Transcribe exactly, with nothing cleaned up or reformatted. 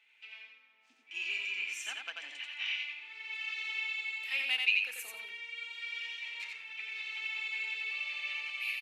धीरे धीरे सब बदल जाता है। भाई मैं बेकसूर हूँ।